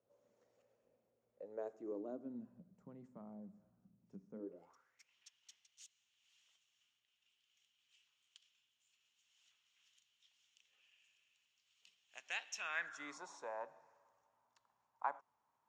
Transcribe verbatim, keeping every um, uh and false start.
And Matthew eleven, twenty-five to thirty. At that time, Jesus said, I